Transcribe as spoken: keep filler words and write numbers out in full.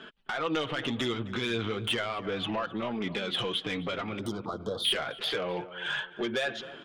I don't know if I can do as good of a job as Mark normally does hosting, but I'm going to give it my best shot. So with that